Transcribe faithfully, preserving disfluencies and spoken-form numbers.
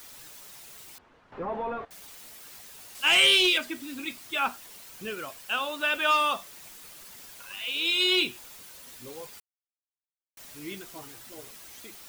Jag har bollen. Nej, jag ska precis rycka. Nu då. Eusebio. Nej. Lås. Nu vinner fan en slag. Shit.